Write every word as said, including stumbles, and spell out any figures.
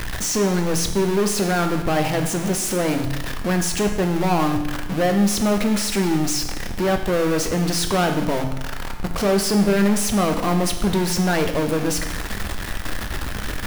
ceiling was speedily surrounded by heads of the slain, whence dripping long, red and smoking streams. The uproar was indescribable. A close and burning smoke almost produced night over this